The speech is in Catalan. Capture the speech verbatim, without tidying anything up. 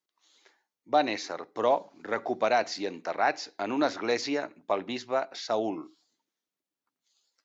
Van ésser, però, recuperats i enterrats en una església pel bisbe Saül.